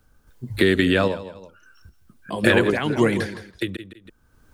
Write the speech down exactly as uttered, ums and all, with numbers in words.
Gave a yellow. Oh, no, and it was downgrade. It, it, it,